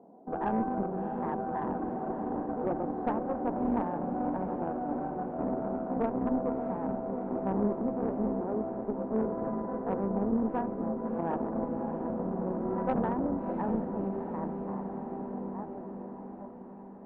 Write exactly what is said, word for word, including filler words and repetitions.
unseen path, where the shadows of man are lurking. There comes a time when we either embrace the truth or remain in darkness forever. The man's unseen path.